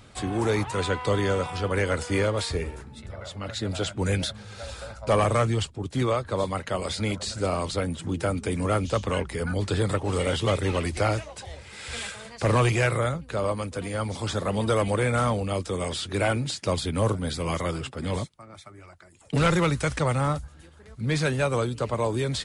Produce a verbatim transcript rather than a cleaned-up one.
Figura i trajectòria de José María García va ser un dels màxims exponents de la ràdio esportiva que va marcar les nits dels anys vuitanta i noranta, però el que molta gent recordarà és la rivalitat, per no dir guerra, que va mantenir amb José Ramón de la Morena, un altre dels grans, dels enormes de la ràdio espanyola. Una rivalitat que va anar més enllà de la lluita per l'audiència,